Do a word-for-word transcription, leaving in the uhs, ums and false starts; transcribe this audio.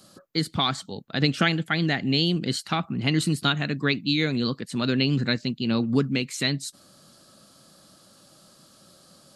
is possible. I think trying to find that name is tough. I mean, Henderson's not had a great year, and you look at some other names that I think, you know, would make sense.